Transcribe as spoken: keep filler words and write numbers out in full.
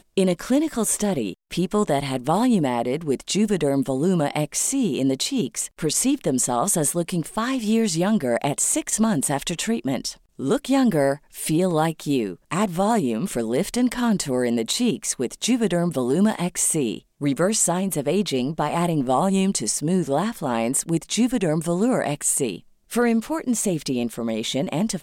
In a clinical study, people that had volume added with Juvederm Voluma X C in the cheeks perceived themselves as looking five years younger at six months after treatment. Look younger, feel like you. Add volume for lift and contour in the cheeks with Juvederm Voluma X C. Reverse signs of aging by adding volume to smooth laugh lines with Juvederm Volure X C. For important safety information and to